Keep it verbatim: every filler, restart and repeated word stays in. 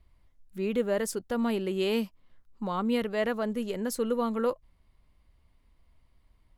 வீடு வேற சுத்தமா இல்லையே, மாமியார் வேற வந்து என்ன சொல்லுவாங்களோ?